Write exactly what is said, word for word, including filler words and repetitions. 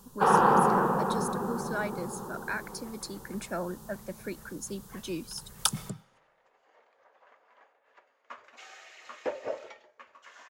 Whistles have adjustable sliders for activity control of the frequency produced.